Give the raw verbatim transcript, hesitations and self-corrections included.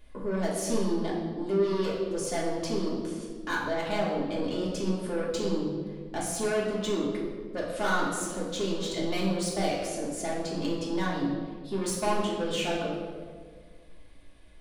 who had seen Louis the Seventeenth at their helm in eighteen fourteen, assured the Duke that France had changed in many respects since seventeen eighty-nine, he responded with a shrug